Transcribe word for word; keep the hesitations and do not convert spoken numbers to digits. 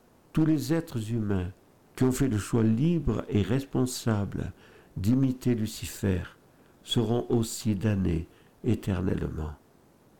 Tous les êtres humains qui ont fait le choix libre et responsable d'imiter Lucifer seront aussi damnés éternellement.